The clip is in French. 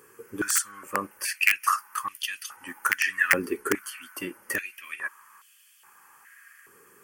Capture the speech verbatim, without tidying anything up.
deux cent vingt-quatre trente-quatre du Code général des collectivités territoriales.